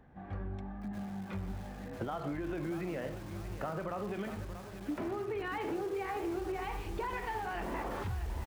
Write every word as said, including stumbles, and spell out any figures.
Last video पे views ही नहीं आए, कहाँ से बढ़ा दूं पेमेंट? व्यूज भी आए, व्यूज भी आए, व्यूज भी आए, क्या रखा है?